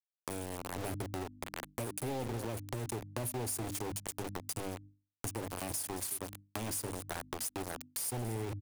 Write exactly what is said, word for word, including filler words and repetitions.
and I wanted to be but Caleb was left-handed. Buffalo City Church twenty fifteen. He's been a pastor for Minnesota Baptist. He's at seminary.